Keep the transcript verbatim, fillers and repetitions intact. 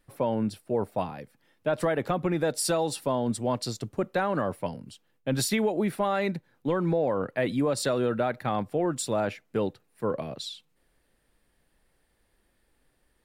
phones for five. That's right, a company that sells phones wants us to put down our phones. And to see what we find, learn more at uscellular.com forward slash built for us.